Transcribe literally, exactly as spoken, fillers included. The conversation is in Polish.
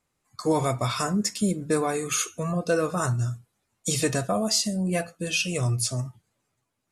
"Głowa bachantki była już umodelowana i wydawała się jakby żyjącą."